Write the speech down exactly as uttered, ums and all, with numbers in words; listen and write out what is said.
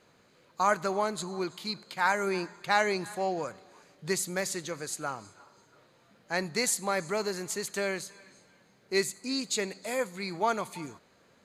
are the ones who will keep carrying, carrying forward this message of Islam. And this, my brothers and sisters, is each and every one of you.